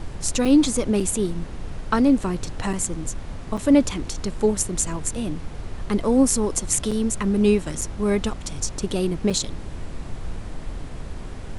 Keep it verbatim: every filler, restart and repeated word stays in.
Strange as it may seem, uninvited persons often attempted to force themselves in, and all sorts of schemes and manoeuvres were adopted to gain admission.